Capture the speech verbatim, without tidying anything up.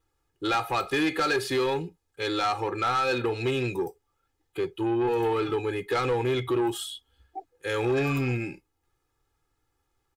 la fatídica lesión en la jornada del domingo que tuvo el dominicano Oneil Cruz en un